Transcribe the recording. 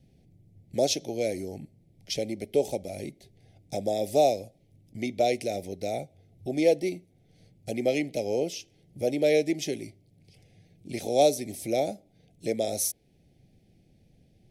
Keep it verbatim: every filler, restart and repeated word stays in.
מה שקורה היום, כשאני בתוך הבית, המעבר מבית לעבודה הוא מיידי. אני מרים את הראש ואני עם הילדים שלי. לכאורה זה נפלא, למעשה